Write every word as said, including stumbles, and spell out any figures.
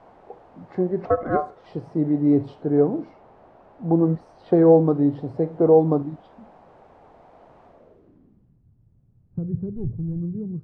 Çünkü çok az kişi C B D yetiştiriyormuş. Bunun şey olmadığı için, sektör olmadığı için. Tabii tabii kullanılıyormuş.